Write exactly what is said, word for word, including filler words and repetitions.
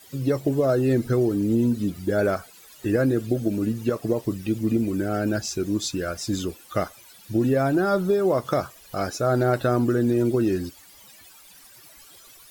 lijja kubaayo empewo nnyingi ddala era n'ebbugumu lijja kuba ku diguli munaana Celsius zokka. Buli anaava ewaka asaana atambule n'engoye